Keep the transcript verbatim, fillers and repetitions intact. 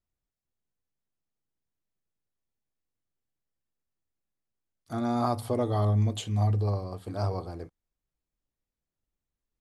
انا هتفرج على الماتش النهارده في القهوة غالبا.